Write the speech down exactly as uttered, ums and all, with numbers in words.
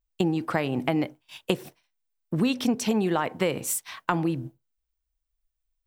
in Ukraine. And if we continue like this and we